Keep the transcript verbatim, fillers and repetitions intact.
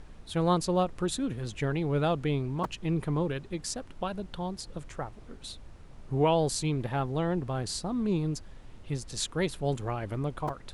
Sir Launcelot pursued his journey without being much incommoded except by the taunts of travelers, who all seemed to have learned by some means his disgraceful drive in the cart.